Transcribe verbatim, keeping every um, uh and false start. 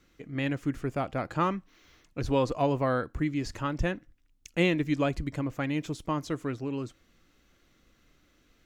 mana food for thought dot com, as well as all of our previous content. And if you'd like to become a financial sponsor for as little as